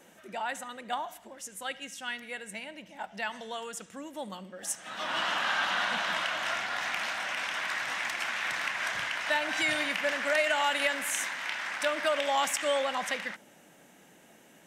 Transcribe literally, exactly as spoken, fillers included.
The guy's on the golf course. It's like he's trying to get his handicap down below his approval numbers. Thank you. You've been a great audience. Don't go to law school, and I'll take your...